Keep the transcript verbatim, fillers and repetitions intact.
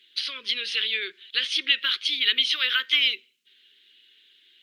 Sandine, sérieux, la cible est partie, la mission est ratée.